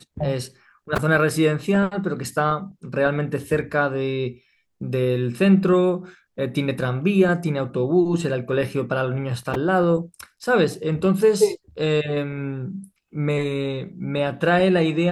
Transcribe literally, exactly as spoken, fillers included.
Es una zona residencial, pero que está realmente cerca de, del centro, eh, tiene tranvía, tiene autobús, el, el colegio para los niños está al lado, ¿sabes? Sí, Entonces, eh, me, me atrae la idea